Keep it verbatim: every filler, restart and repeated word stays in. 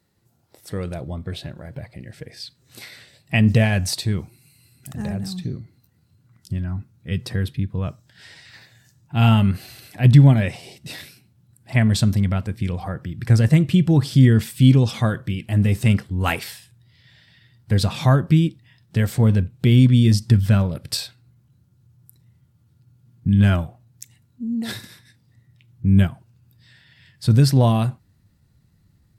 throw that one percent right back in your face. And dads too. And dads too. You know, it tears people up. Um, I do want to hammer something about the fetal heartbeat, because I think people hear fetal heartbeat and they think life. There's a heartbeat, therefore the baby is developed. No. No. No. So this law